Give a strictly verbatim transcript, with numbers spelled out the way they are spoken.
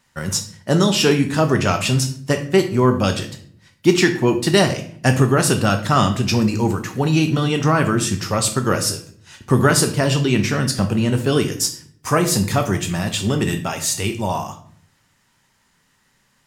and they'll show you coverage options that fit your budget. Get your quote today at Progressive dot com to join the over twenty-eight million drivers who trust Progressive. Progressive Casualty Insurance Company and Affiliates. Price and coverage match limited by state law.